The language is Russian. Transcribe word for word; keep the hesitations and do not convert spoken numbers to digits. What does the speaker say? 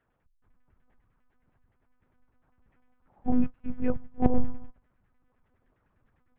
Хуй тебе в голову.